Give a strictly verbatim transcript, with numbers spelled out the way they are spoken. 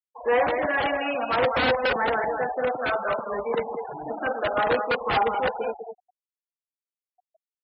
में हमारे पास हमारे वाले डॉक्टर नजीर लगा के